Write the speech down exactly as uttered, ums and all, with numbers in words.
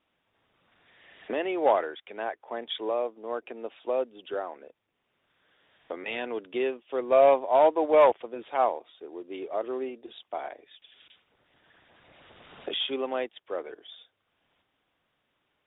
Many waters cannot quench love, nor can the floods drown it. If a man would give for love all the wealth of his house, it would be utterly despised. The Shulamite's Brothers.